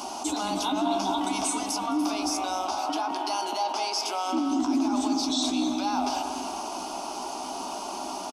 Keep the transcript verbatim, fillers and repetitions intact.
You mind I'm breathe you into my face now. Drop it down to that bass drum. I got what you dream about.